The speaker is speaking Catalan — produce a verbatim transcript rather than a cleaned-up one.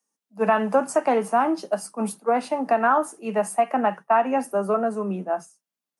Durant tots aquells anys es construeixen canals i dessequen hectàrees de zones humides.